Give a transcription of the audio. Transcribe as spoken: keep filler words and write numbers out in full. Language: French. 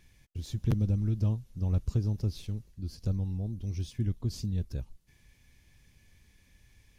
Je supplée Madame Le Dain dans la présentation de cet amendement dont je suis le cosignataire.